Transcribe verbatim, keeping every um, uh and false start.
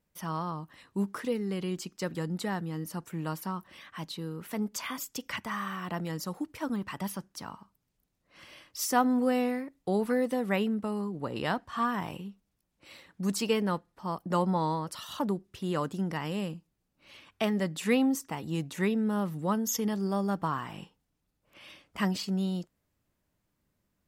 그래서 우쿨렐레를 직접 연주하면서 불러서 아주 판타스틱하다라면서 호평을 받았었죠. Somewhere over the rainbow way up high. 무지개 넘어, 넘어 저 높이 어딘가에 And the dreams that you dream of once in a lullaby. 당신이